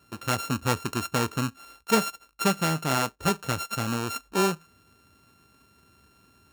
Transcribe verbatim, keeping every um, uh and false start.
the Past and Perfectly Spoken, just check out our podcast channels or